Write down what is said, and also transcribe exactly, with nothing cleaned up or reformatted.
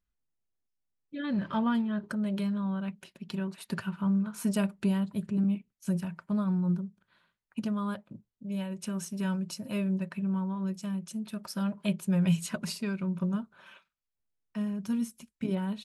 Yani Alanya hakkında genel olarak bir fikir oluştu kafamda. Sıcak bir yer, iklimi sıcak. Bunu anladım. Klimalı bir yerde çalışacağım için, evimde klimalı olacağı için çok sorun etmemeye çalışıyorum bunu. Ee, turistik bir yer.